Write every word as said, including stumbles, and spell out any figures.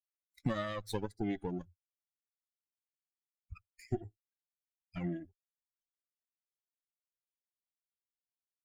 آه، اتشرفت بيك والله. حبيبي.